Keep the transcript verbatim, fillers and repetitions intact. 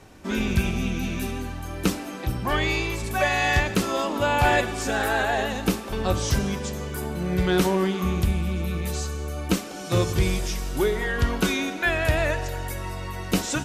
Me brings back a lifetime of sweet memories. The beach where